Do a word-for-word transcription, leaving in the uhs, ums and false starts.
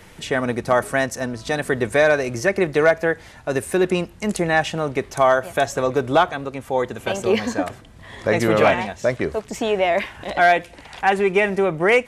Chairman of Guitar Friends, and Miz Jennifer De Vera, the Executive Director of the Philippine International Guitar yeah. Festival. Good luck. I'm looking forward to the festival myself. Thank Thanks you for joining us. Thank you. Hope to see you there. All right, as we get into a break,